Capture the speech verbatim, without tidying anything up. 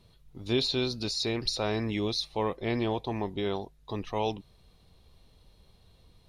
This is the same sign used for any automobile controlled by a manual.